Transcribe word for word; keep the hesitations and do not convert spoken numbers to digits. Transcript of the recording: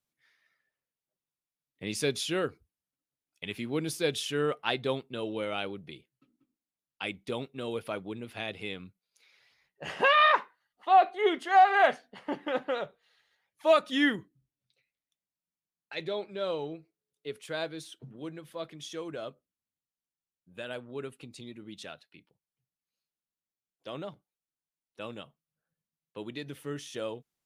And he said, sure. And if he wouldn't have said sure, I don't know where I would be. I don't know if I wouldn't have had him. Fuck you, Travis. Fuck you. I don't know if Travis wouldn't have fucking showed up that I would have continued to reach out to people. Don't know. Don't know. But we did the first show.